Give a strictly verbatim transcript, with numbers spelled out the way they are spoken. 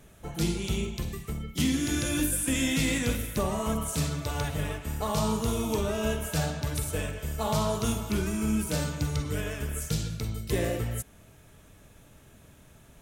Me, you see the thoughts in my head, all the words that were said, all the blues and the reds. Get